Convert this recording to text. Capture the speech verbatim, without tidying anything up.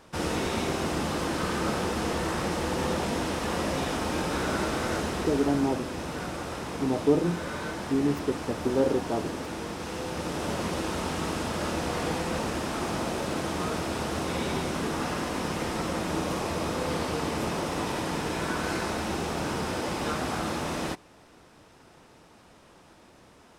Esta gran nave, una torre y un espectacular retablo.